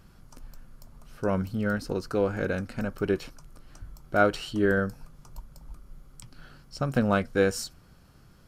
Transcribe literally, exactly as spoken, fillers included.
from here. So let's go ahead and kind of put it about here, something like this.